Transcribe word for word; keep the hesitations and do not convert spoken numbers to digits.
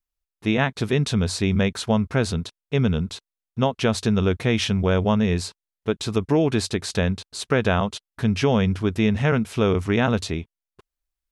The act of intimacy makes one present, immanent, not just in the location where one is, but to the broadest extent, spread out, conjoined with the inherent flow of reality.